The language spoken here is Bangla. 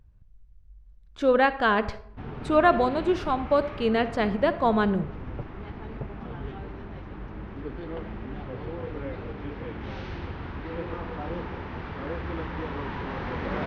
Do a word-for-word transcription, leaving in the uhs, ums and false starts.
চোরা কাঠ, চোরা বনজ সম্পদ কেনার চাহিদা কমানো।